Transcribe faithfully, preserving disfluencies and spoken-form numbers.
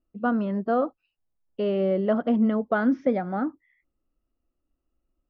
equipamiento, eh, los snow pants se llama.